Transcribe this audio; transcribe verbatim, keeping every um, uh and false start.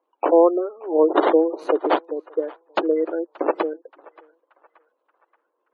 Horner also suggested that playwrights felt